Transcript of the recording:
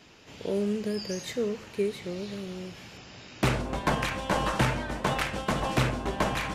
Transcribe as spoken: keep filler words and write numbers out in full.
Onda da çok geç olur.